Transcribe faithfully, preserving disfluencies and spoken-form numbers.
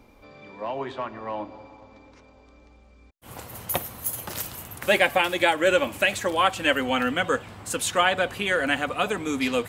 You were always on your own. I think I finally got rid of them. Thanks for watching, everyone. Remember, subscribe up here, and I have other movie locations.